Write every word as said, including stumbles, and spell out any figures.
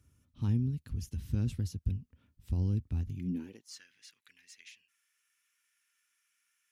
Heimlich was the first recipient, followed by the United Service Organization.